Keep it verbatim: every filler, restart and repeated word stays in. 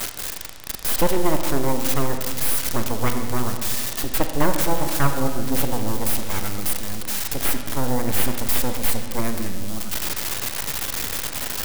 Sitting in a tunnel kind of like a wooden bullet. He took no further outward and visible notice of that on his hand, except further in a simple surface of ground and water.